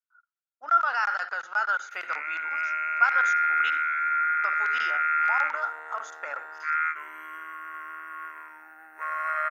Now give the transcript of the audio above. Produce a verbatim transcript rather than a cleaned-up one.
Una vegada que es va desfer del virus, va descobrir que podia moure els peus.